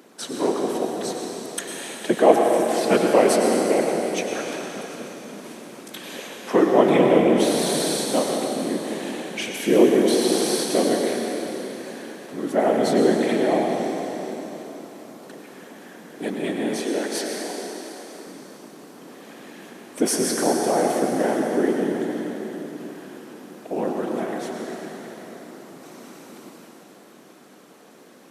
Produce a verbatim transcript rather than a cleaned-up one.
Some vocal folds. Take off the head device and move back in the chair. Put one hand on your stomach. You should feel your stomach move out as you inhale and in as you exhale. This is called diaphragmatic breathing or relaxed breathing.